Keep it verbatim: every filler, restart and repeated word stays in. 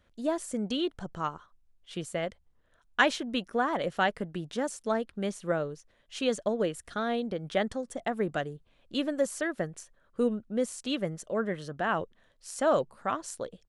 "Yes, indeed, Papa," she said. "I should be glad if I could be just like Miss Rose. She is always kind and gentle to everybody, even the servants, whom Miss Stevens orders about so crossly."